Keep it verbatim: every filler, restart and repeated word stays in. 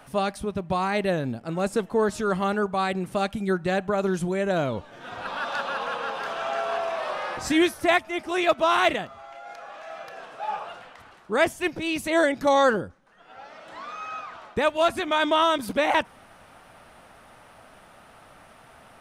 fucks with a Biden. Unless, of course, you're Hunter Biden fucking your dead brother's widow. She was technically a Biden. Rest in peace, Aaron Carter. That wasn't my mom's bad.